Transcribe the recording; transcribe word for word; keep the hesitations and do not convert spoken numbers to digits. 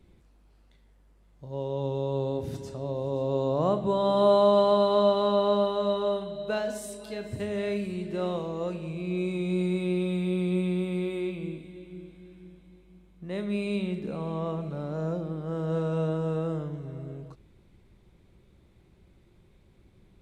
آفتابا بس که پیدایی نمیدانم